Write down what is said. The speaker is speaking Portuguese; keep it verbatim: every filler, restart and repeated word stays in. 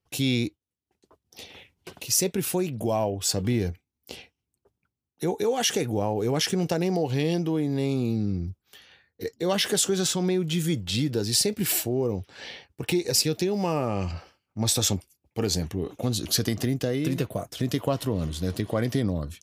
que, que sempre foi igual, sabia? Eu, eu acho que é igual, eu acho que não tá nem morrendo e nem... Eu acho que as coisas são meio divididas e sempre foram. Porque, assim, eu tenho uma, uma situação, por exemplo, quando você tem trinta e... trinta e quatro. trinta e quatro anos, né? Eu tenho quarenta e nove.